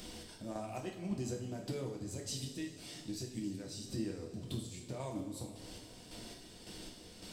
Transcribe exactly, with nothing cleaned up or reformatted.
Avec nous, des animateurs des activités de cette université pour tous du Tarn, nous sommes